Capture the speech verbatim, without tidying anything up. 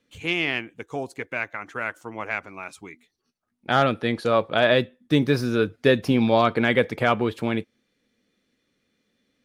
can the Colts get back on track from what happened last week? I don't think so. I, I think this is a dead team walk, and I got the Cowboys twenty.